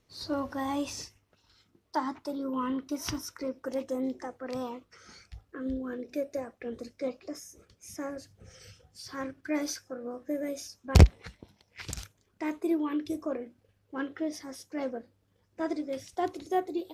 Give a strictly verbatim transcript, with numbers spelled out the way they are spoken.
So guys তাড়াতাড়ি one কে subscribe করে দেন, তারপরে আমি ওয়ান কেতে আপনাদেরকে একটা সারপ্রাইজ করবো। ওকে গাইস বাই, তাড়াতাড়ি ওয়ান কে করেন, ওয়ান কে সাবস্ক্রাইবার তাড়াতাড়ি গাইস, তাড়াতাড়ি তাড়াতাড়ি।